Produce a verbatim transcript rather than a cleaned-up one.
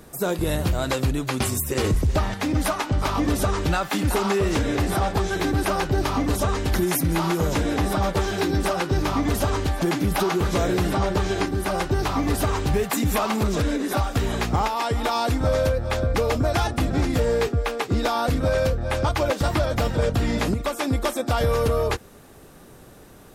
Again, on a venu pour tester. Nafi Kone, Chris Million, Pépito de Paris, Betty Famou. Ah, il est arrivé, l'homme est là du billet. Il est arrivé, après le chef d'un Pépi. Nico c'est Nico c'est Tayoro.